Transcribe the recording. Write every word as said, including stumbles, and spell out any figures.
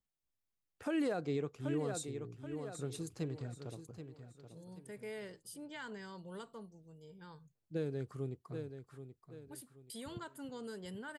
편리하게 이렇게 이용할 수 있는 그런 시스템이 되어 있더라고요. 오, 되게 신기하네요. 몰랐던 부분이에요. 네네, 그러니까. 네네, 그러니까. 혹시 비용 같은 거는 옛날에